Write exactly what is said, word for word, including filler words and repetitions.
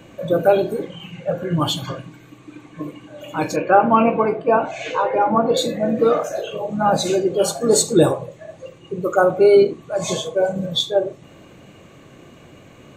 যথারীতি এপ্রিল মাসে হয়। আচ্ছা, তার মানে পরীক্ষা আগে আমাদের সিদ্ধান্ত একরকম না ছিল যেটা স্কুলে স্কুলে হবে, কিন্তু কালকে রাজ্য সরকার মিনিস্টার